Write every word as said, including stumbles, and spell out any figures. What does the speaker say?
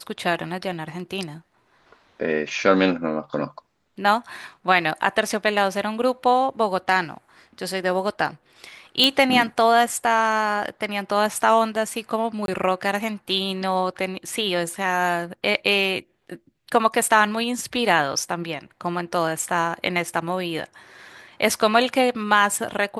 ¿Escucharon allá en Argentina? Eh, yo al menos no los conozco. ¿No? Bueno, Aterciopelados era un grupo bogotano. Yo soy de Bogotá. Y tenían Mm. toda esta, tenían toda esta onda así como muy rock argentino. teni- sí, o sea, eh, eh, como que estaban muy inspirados también, como en toda esta, en esta movida. Es como el que más